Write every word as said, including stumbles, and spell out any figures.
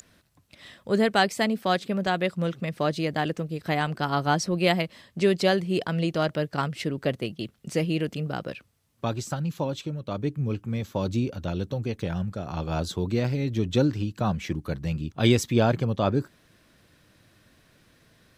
उधर पाकिस्तानी फौज के मुताबिक मुल्क में फौजी अदालतों के क़याम का आगाज़ हो गया है, जो जल्द ही अमली तौर पर काम शुरू कर देगी। ज़हीरुद्दीन बाबर। पाकिस्तानी फौज के मुताबिक मुल्क में फौजी अदालतों के क़याम का आगाज़ हो गया है, जो जल्द ही काम शुरू कर देंगी। आई एस पी आर के मुताबिक